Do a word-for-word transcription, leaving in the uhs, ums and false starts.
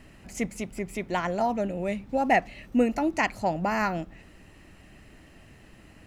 สิบ สิบ สิบ สิบล้านรอบแล้วนะเว้ยว่าแบบมึงต้องจัดของบ้าง